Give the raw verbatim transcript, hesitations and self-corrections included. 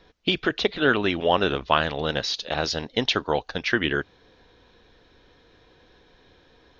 He particularly wanted a violinist as an integral contributor.